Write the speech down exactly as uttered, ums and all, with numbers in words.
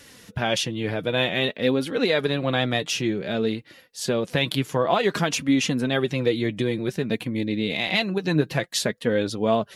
passion you have. And, I, and it was really evident when I met you, Ellie. So thank you for all your contributions and everything that you're doing within the community and within the tech sector as well.